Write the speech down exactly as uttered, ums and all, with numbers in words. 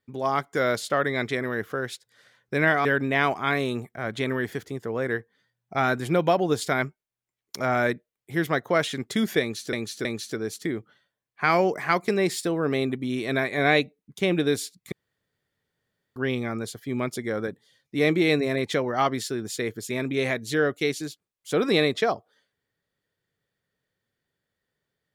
blocked uh, starting on January first. They're, they're now eyeing uh, January fifteenth or later. Uh, there's no bubble this time. Uh, here's my question. Two things, things, things to this too. How how can they still remain to be? And I and I came to this agreeing on this a few months ago that the N B A and the N H L were obviously the safest. The N B A had zero cases. So did the N H L.